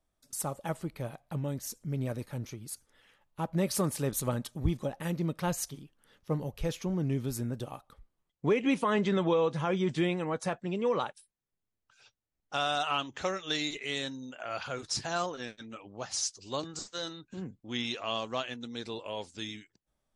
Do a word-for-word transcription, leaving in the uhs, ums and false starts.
South Africa, amongst many other countries. Up next on Celeb Savant, we've got Andy McCluskey from Orchestral Maneuvers in the Dark. Where do we find you in the world? How are you doing and what's happening in your life? Uh, I'm currently in a hotel in West London. Mm. We are right in the middle of the